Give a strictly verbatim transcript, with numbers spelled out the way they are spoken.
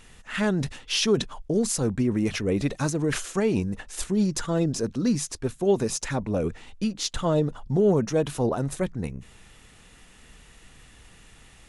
"hand" should also be reiterated as a refrain three times at least before this tableau, each time more dreadful and threatening.